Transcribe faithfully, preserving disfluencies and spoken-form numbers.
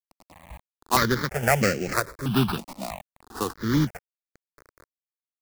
Alright, this is a number. It will have two digits now. So three